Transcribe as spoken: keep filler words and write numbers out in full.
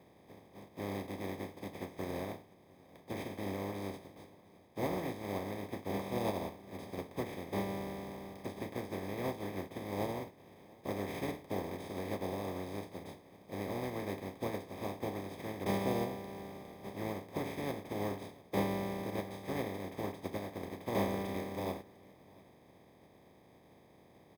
You don't need to get a good teacher for that. There should be no resistance. One reason why many people claw instead of pushing is because their nails are either too long or they're shaped poorly, so they have a lot of resistance. And the only way they can play is to hop over the string to pull. You want to push in towards the next string and towards the back of the guitar to get by.